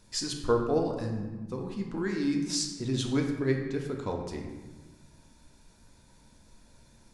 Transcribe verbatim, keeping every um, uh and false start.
This is purple, and though he breathes, it is with great difficulty.